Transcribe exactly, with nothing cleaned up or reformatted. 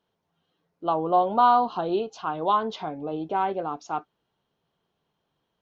流浪貓喺柴灣祥利街嘅垃圾